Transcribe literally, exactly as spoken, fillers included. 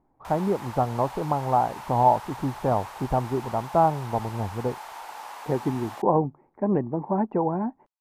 khái niệm rằng nó sẽ mang lại cho họ sự xui xẻo khi tham dự một đám tang vào một ngày nhất định. Theo kinh nghiệm của ông, các nền văn hóa châu Á